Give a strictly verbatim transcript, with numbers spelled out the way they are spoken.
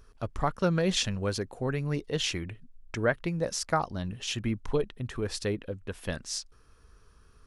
A proclamation was accordingly issued directing that Scotland should be put into a state of defence.